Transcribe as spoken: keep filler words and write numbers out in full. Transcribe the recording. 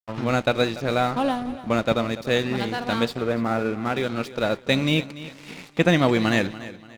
Bona tarda, Gisela. Hola. Bona tarda, Meritxell. Bona tarda. I també saludem al Mario, el nostre tècnic. Què tenim avui, Manel?